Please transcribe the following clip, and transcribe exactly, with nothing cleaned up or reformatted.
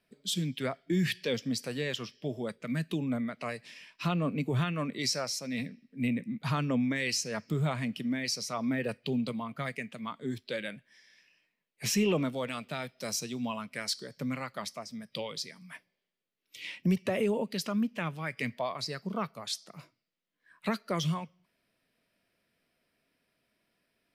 syntyä yhteys, mistä Jeesus puhuu, että me tunnemme, tai hän on, niin kuin hän on isässä, niin, niin hän on meissä ja Pyhä Henki meissä saa meidät tuntemaan kaiken tämän yhteyden. Ja silloin me voidaan täyttää se Jumalan käsky, että me rakastaisimme toisiamme. Nimittäin ei ole oikeastaan mitään vaikeampaa asiaa kuin rakastaa. Rakkaushan on